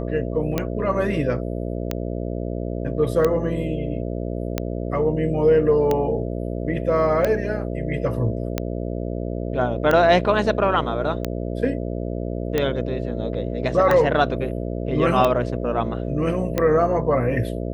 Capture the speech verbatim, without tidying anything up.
que como es pura medida, entonces hago mi, hago mi modelo vista aérea y vista frontal. Claro, pero es con ese programa, ¿verdad? Sí. Sí, el que estoy diciendo, ok. Es que hace, claro, hace rato que, que no yo no abro ese programa. No es un programa para eso.